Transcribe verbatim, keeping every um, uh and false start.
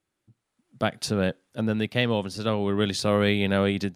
back to it. And then they came over and said, oh, we're really sorry, you know, he did